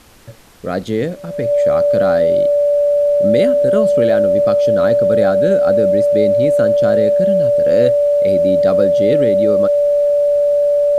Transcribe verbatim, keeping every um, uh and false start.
රජය අපේක්ෂා කරයි. මේ අතර ඔස්ට්‍රේලියානු විපක්ෂ නායකවරයාද අද බ්‍රිස්බේන්හි සංචාරය කරන අතර එහිදී ඩබල් ජේ රේඩියෝ